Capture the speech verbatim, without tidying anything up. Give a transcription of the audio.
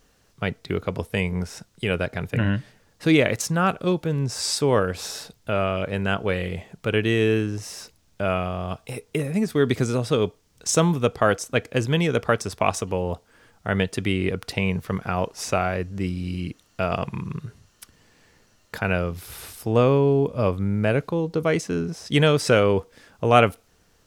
might do a couple things, you know, that kind of thing. Mm-hmm. So yeah, it's not open source uh, in that way, but it is, uh, it, it, I think it's weird because it's also some of the parts, like as many of the parts as possible are meant to be obtained from outside the um, kind of flow of medical devices, you know, so a lot of